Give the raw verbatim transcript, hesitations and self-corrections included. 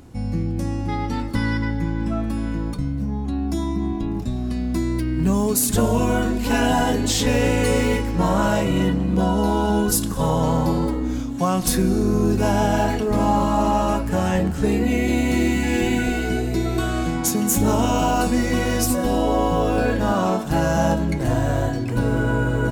No storm can shake my inmost calm, while to that rock I'm clinging. Since love is Lord of heaven and earth,